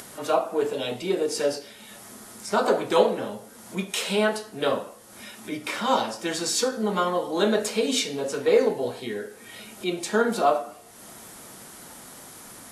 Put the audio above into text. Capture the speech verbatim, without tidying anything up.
comes up with an idea that says, it's not that we don't know, we can't know. Because there's a certain amount of limitation that's available here in terms of